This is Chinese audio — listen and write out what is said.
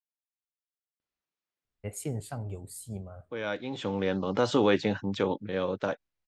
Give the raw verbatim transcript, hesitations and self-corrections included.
线上游戏吗？会啊，英雄联盟，但是我已经很久没有打